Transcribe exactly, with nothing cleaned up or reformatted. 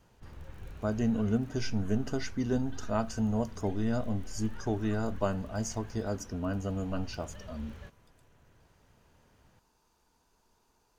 Bei den Olympischen Winterspielen traten Nordkorea und Südkorea beim Eishockey als gemeinsame Mannschaft an.